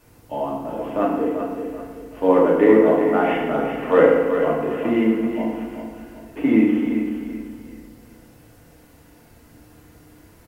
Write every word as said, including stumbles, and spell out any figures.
on Sunday for a day of national prayer on the theme of peace